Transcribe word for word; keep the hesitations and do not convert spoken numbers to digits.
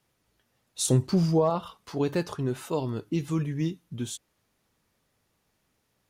Son pouvoir pourrait être une forme évoluée de celui